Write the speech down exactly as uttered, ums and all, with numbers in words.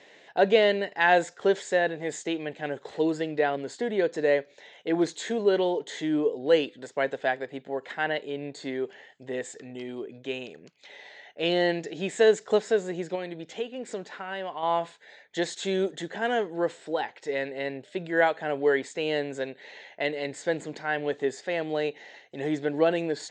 Again, as Cliff said in his statement kind of closing down the studio today, it was too little too late, despite the fact that people were kind of into this new game. And he says, Cliff says that he's going to be taking some time off just to to kind of reflect and and figure out kind of where he stands and and and spend some time with his family. You know, he's been running the